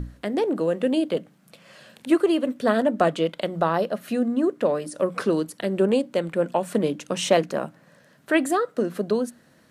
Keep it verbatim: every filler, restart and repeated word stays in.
and then go and donate it. You could even plan a budget and buy a few new toys or clothes and donate them to an orphanage or shelter. For example, for those